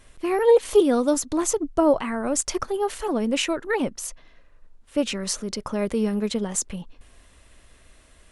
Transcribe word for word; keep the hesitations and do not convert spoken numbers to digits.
Verily feel those blessed bow arrows tickling a fellow in the short ribs, vigorously declared the younger Gillespie.